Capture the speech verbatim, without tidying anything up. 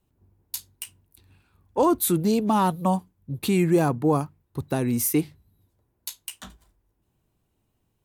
otu n'ime anọ nke iri abụọ pụtara ise.